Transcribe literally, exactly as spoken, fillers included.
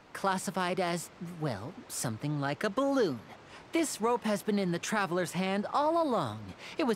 Classified as, well, something like a balloon. This rope has been in the Traveler's hand all along. It was